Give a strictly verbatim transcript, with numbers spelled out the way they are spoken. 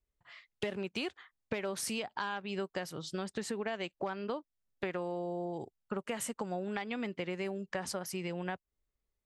permitir, pero sí ha habido casos. No estoy segura de cuándo, pero creo que hace como un año me enteré de un caso así de una